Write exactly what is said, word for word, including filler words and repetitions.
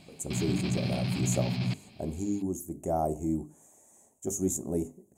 But I'm sure you can check that out for yourself. And he was the guy who just recently